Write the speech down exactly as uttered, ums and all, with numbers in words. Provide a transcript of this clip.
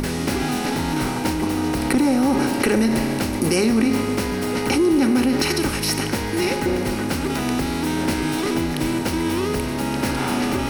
그래요. 그러면 내일 우리 햇님 양말을 찾으러 갑시다. 네.